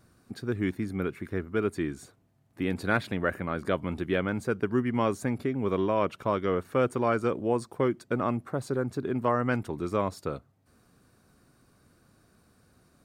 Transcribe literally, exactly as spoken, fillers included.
to the Houthis' military capabilities. The internationally recognised government of Yemen said the Ruby Mars sinking with a large cargo of fertiliser was, quote, an unprecedented environmental disaster.